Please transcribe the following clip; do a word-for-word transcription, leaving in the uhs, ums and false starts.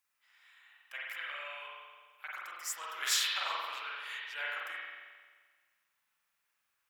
Tak uh, ako to ty sleduješ, alebo že, že ako ty